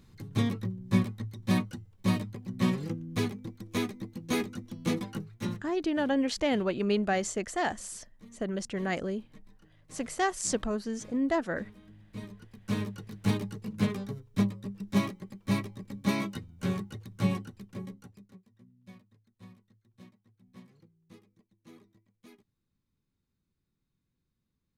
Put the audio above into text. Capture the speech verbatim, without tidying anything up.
"I do not understand what you mean by success," said Mister Knightley. "Success supposes endeavor."